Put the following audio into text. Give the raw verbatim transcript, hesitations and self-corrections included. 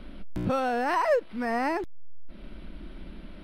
Pull out, man!